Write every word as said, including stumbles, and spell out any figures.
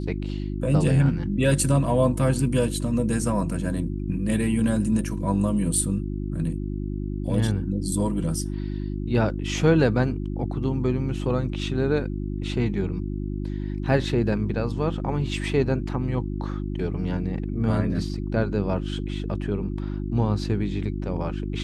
Bence dalı hem yani. bir açıdan avantajlı bir açıdan da dezavantaj. Hani nereye yöneldiğinde çok anlamıyorsun. Hani o Yani. açıdan da zor biraz. Ya şöyle, ben okuduğum bölümü soran kişilere şey diyorum. Her şeyden biraz var ama hiçbir şeyden tam yok diyorum. Yani Aynen. mühendislikler de var, iş- atıyorum muhasebecilik de var,